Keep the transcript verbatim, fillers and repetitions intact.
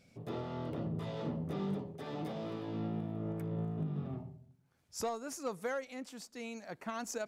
So this is a very interesting uh, concept